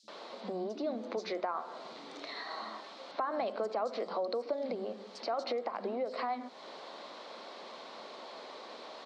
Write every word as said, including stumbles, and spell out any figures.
你一定不知道。把每个脚趾头都分离，脚趾打得越开，